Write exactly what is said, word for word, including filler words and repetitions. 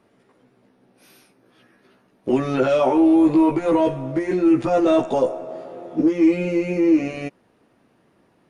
قل أعوذ برب الفلق من